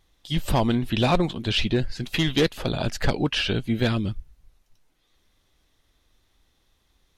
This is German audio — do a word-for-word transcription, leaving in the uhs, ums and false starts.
G-Formen wie Ladungsunterschiede sind viel wertvoller als chaotische wie Wärme.